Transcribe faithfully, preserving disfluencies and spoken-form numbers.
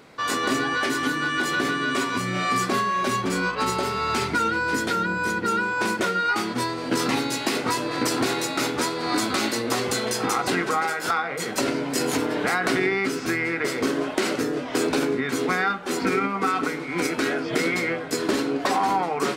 I see bright light, that big city, it went to my baby's head.